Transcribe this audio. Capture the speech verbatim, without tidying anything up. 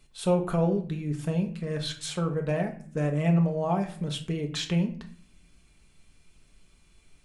So cold, do you think, asked Servadac, that animal life must be extinct?